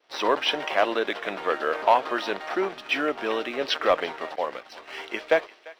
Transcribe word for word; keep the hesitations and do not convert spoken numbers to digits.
Sorption catalytic converter offers improved durability and scrubbing performance. Effect